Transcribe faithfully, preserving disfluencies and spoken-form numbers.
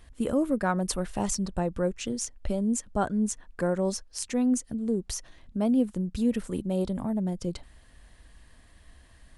The overgarments were fastened by brooches, pins, buttons, girdles, strings, and loops, many of them beautifully made and ornamented.